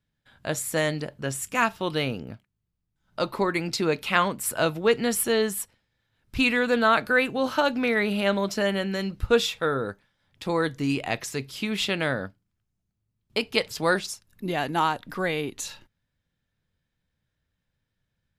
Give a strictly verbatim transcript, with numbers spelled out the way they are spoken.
ascend the scaffolding. According to accounts of witnesses, Peter the Not Great will hug Mary Hamilton and then push her toward the executioner. It gets worse. Yeah, not great.